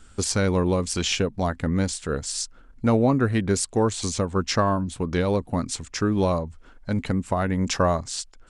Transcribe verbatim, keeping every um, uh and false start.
The sailor loves his ship like a mistress. No wonder he discourses of her charms with the eloquence of true love and confiding trust.